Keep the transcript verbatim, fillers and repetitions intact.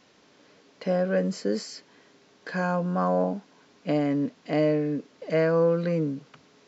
Terrence Carma and Allean